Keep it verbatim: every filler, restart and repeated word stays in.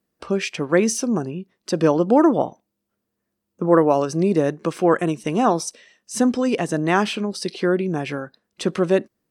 push to raise some money to build a border wall. The border wall is needed, before anything else, simply as a national security measure to prevent